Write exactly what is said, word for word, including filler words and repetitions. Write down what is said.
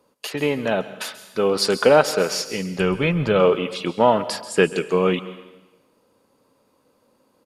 Clean up those glasses in the window if you want, said the boy.